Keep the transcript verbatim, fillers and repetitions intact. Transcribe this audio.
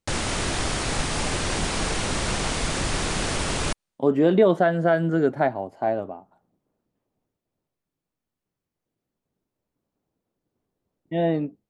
我觉得六三三这个太好猜了吧，因为